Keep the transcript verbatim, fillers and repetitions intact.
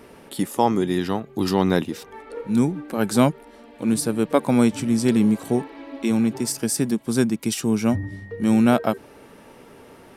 qui forment les gens au journalisme. Nous, par exemple, on ne savait pas comment utiliser les micros et on était stressé de poser des questions aux gens, mais on a appris.